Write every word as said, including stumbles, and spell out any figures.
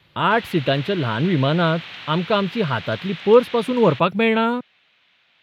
आठ सिटांच्या ल्हान विमानांत आमकां आमची हातांतली पर्स पासून व्हरपाक मेळना?